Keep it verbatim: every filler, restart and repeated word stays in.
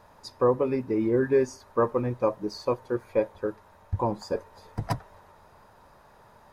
He is probably the earliest proponent of the software factory concept.